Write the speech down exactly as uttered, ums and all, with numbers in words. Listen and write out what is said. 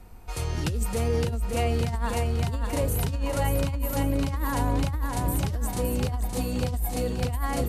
Есть далекая и красивая земля, звезды яркие сверкают